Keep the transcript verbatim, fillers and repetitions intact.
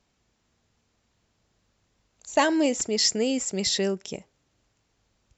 самые смешные смешилки